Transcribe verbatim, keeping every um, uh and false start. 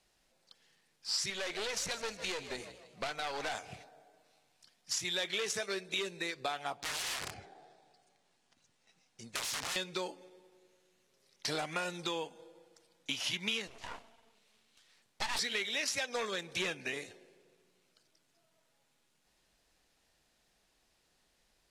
Si la iglesia lo entiende, van a orar. Si la iglesia lo entiende, van a parar, intercediendo, clamando y gimiendo. Pero si la iglesia no lo entiende,